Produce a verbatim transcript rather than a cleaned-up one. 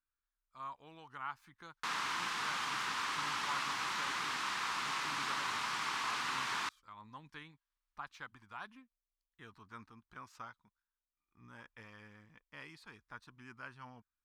uh, holográfica que, uh, que não pode conseguir no fundo da rede. Ela não tem tateabilidade? Eu estou tentando pensar, com, né, é, é isso aí, tateabilidade é uma